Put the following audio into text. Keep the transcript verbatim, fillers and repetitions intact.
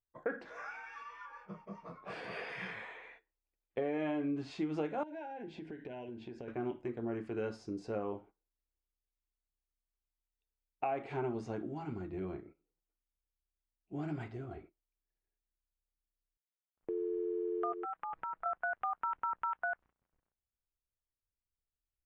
art. And she was like, oh God, and she freaked out and she's like, I don't think I'm ready for this. And so I kind of was like, what am I doing? What am I doing?